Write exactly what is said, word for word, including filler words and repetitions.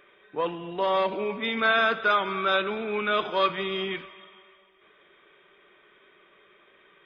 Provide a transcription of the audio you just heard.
والله بما تعملون خبير.